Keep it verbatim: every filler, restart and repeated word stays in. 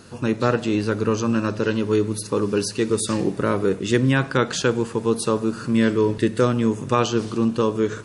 Najbardziej zagrożone na terenie województwa lubelskiego są uprawy ziemniaka, krzewów owocowych, chmielu, tytoniów, warzyw gruntowych.